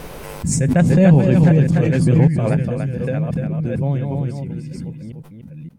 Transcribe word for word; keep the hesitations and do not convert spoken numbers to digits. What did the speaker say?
Cette affaire aurait pu être résolue par la famille devant et